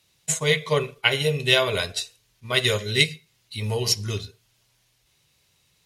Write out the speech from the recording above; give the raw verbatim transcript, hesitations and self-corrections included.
Fue con I Am The Avalanche, Major League y Most Blood.